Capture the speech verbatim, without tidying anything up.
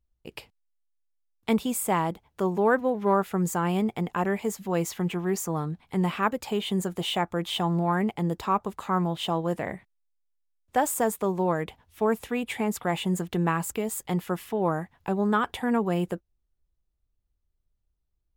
And he said, The Lord will roar from Zion and utter his voice from Jerusalem, and the habitations of the shepherds shall mourn, and the top of Carmel shall wither. Thus says the Lord, for three transgressions of Damascus and for four, I will not turn away the